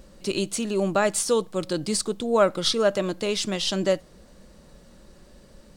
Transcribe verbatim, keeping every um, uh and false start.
i cili u mbajt sot për të diskutuar këshillat e mëtejshme shëndet